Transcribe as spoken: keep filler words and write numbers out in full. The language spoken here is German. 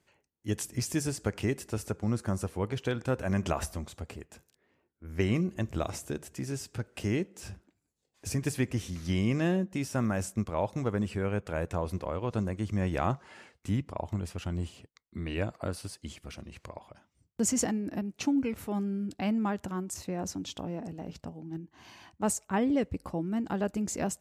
Jetzt ist dieses Paket, das der Bundeskanzler vorgestellt hat, ein Entlastungspaket. Wen entlastet dieses Paket? Sind es wirklich jene, die es am meisten brauchen? Weil wenn ich höre dreitausend Euro, dann denke ich mir, ja, die brauchen das wahrscheinlich mehr, als es ich wahrscheinlich brauche. Das ist ein, ein Dschungel von Einmaltransfers und Steuererleichterungen. Was alle bekommen, allerdings erst